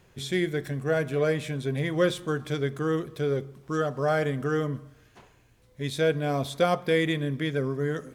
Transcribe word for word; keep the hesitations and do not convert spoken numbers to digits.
Received the congratulations, and he whispered to the group, to the bride and groom, he said, now stop dating and be the